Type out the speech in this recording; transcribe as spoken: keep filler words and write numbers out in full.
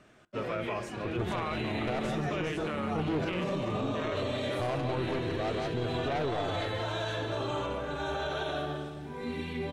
的 Firefox， 我就怕你会的